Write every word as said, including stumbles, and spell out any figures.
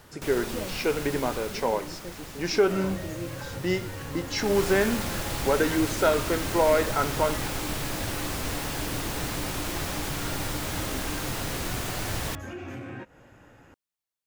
Security shouldn't be the matter of choice. You shouldn't be, be choosing whether you're self-employed and con